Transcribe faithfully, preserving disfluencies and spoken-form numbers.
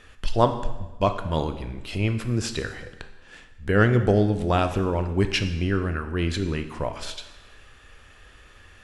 Plump Buck Mulligan came from the stairhead, bearing a bowl of lather on which a mirror and a razor lay crossed.